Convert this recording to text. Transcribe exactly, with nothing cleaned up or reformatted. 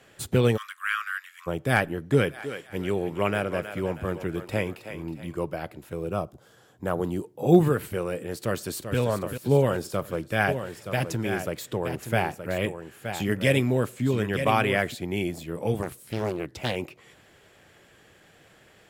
spilling on the ground or anything like that, you're good. And you'll run out of that fuel and burn through the tank, and you go back and fill it up. Now, when you overfill it and it starts to spill on the floor and stuff like that, that to me is like storing fat, right? So you're getting more fuel than your body actually needs. You're overfilling your tank.